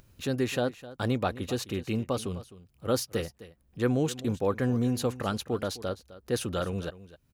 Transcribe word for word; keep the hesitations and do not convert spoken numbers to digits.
बाकीच्या देशांत आनी बाकीच्या स्टेटींनपासून रस्ते, जे most important means of transport आसतात, ते सुदारूंक जाय.